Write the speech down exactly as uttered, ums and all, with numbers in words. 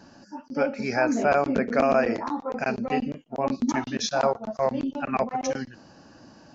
But he had found a guide and didn't want to miss out on an opportunity.